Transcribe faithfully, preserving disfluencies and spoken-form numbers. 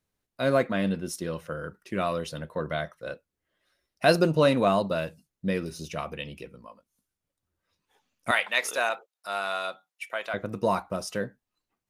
I like my end of this deal for two dollars and a quarterback that has been playing well, but may lose his job at any given moment. All right, next up, uh, should probably talk about the blockbuster.